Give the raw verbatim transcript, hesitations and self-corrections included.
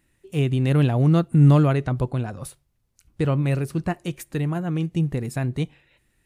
eh, dinero en la uno, no lo haré tampoco en la dos. Pero me resulta extremadamente interesante